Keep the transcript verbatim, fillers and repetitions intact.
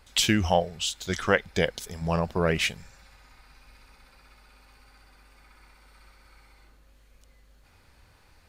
two holes to the correct depth in one operation.